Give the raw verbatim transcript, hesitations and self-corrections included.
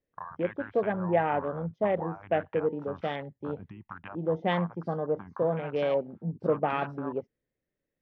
or Sì, è bigger tutto sales cambiato, or non c'è a il wider rispetto per i depth of docenti. a deeper I depth of docenti products. sono persone Incredible che sales. mhmm, So improbabili, business. che